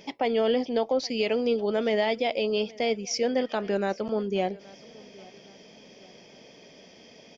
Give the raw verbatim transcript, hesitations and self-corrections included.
españoles no consiguieron ninguna medalla en esta edición del Campeonato Mundial.